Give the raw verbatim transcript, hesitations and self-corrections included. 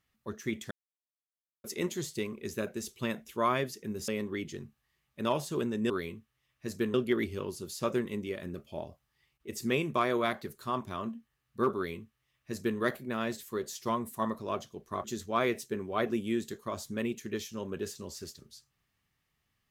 or tree terminal. What's interesting is that this plant thrives in the Himalayan region and also in the Nilgiri has been Nilgiri hills of southern India and Nepal. Its main bioactive compound, berberine, has been recognized for its strong pharmacological properties, which is why it's been widely used across many traditional medicinal systems.